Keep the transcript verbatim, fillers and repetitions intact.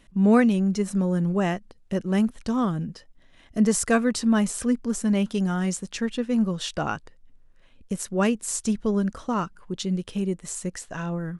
Morning, dismal and wet, at length dawned, and discovered to my sleepless and aching eyes the church of Ingolstadt, its white steeple and clock which indicated the sixth hour.